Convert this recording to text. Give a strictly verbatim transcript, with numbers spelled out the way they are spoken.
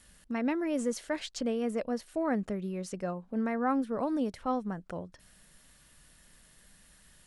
My memory is as fresh today as it was four and thirty years ago, when my wrongs were only a twelve-month-old.